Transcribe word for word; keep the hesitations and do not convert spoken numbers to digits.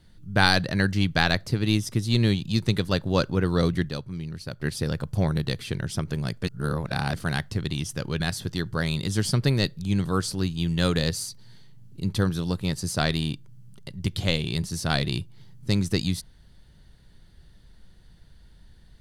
bad energy, bad activities? Because you know, you think of like what would erode your dopamine receptors, say like a porn addiction or something like that, or uh, different activities that would mess with your brain. Is there something that universally you notice in terms of looking at society, decay in society, things that you